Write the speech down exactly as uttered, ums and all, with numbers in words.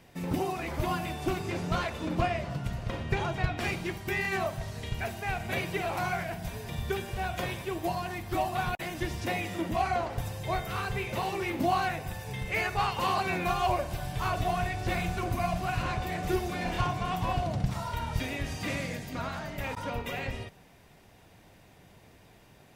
Holding on and took his life away. Does that make you feel? Does that make you hurt? Does that make you want to go out and just change the world? Or am I the only one? Am I all alone? I want to change the world, but I can't do it on my own. This is my S O S.